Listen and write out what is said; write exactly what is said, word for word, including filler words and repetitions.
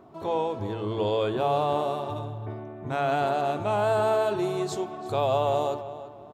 Kovilloja, nämä lisukkaat.